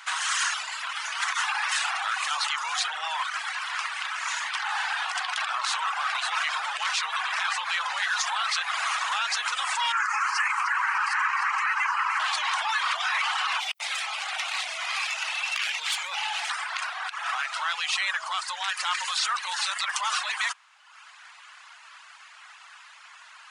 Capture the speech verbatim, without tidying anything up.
Arkowski moves it along. Now Soderberg was looking over one shoulder, the pass on the other way. Here's Ronson. Ronson to the front. It's a point play. Nicholas good. Finds Riley Shane across the line, top of the circle, sends it across late.